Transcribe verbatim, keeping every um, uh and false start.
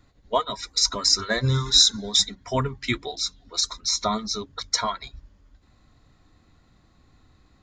One of Scarsellino's most important pupils was Costanzo Cattani.